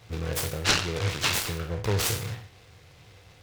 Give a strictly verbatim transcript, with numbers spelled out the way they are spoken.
на это также делать этими вопросами.